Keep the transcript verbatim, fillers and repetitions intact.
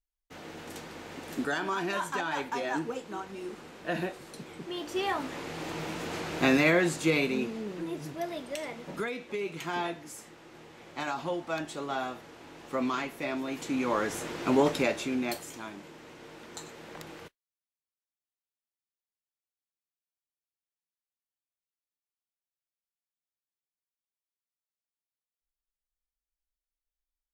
Grandma has dived in. I'm not waiting on you. Me too. And there's J D. Mm. It's really good. Great big hugs and a whole bunch of love from my family to yours. And we'll catch you next time.